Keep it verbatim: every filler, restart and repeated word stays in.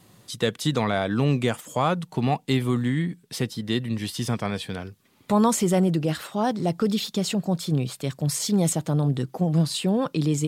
Petit à petit, dans la longue guerre froide, comment évolue cette idée d'une justice internationale ? Pendant ces années de guerre froide, la codification continue, c'est-à-dire qu'on signe un certain nombre de conventions et les